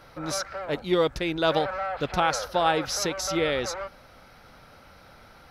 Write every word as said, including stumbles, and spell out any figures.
at European level the past five, six years.